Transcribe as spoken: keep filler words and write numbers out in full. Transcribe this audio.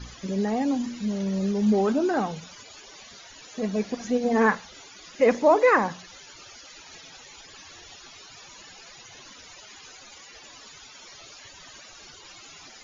né? No, no, no molho, não. Você vai cozinhar, refogar.